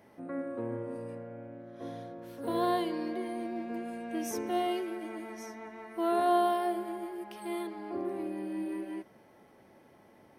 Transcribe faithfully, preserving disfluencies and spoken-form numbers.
Finding the space where I can breathe.